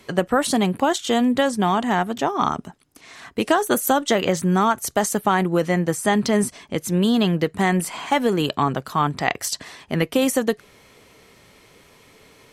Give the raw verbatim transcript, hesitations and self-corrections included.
the person in question does not have a job. Because the subject is not specified within the sentence, its meaning depends heavily on the context. In the case of the